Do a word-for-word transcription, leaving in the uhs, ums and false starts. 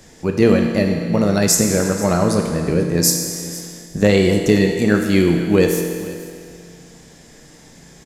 would do. And, and one of the nice things I remember when I was looking into it is they did an interview with